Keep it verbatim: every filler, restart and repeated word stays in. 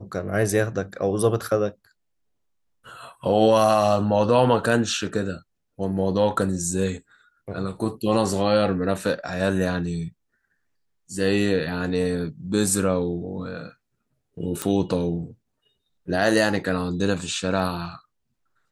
وكان عايز ياخدك او ظابط خدك؟ هو الموضوع ما كانش كده. هو الموضوع كان ازاي؟ انا كنت وانا صغير مرافق عيال يعني، زي يعني بذرة و... وفوطة والعيال يعني كانوا عندنا في الشارع